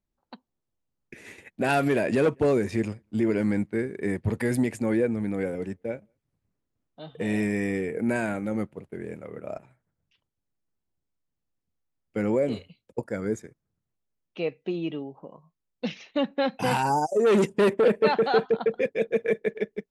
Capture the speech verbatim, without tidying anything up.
Nada, mira, ya lo puedo decir libremente, eh, porque es mi exnovia, no mi novia de ahorita. Ajá. Eh, nada, no me porté bien, la verdad. Pero bueno, Qué, toca a veces. qué pirujo. Ay,